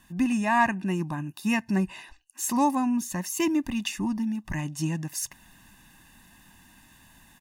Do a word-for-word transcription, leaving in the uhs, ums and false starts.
бильярдной и банкетной, словом, со всеми причудами прадедовскими.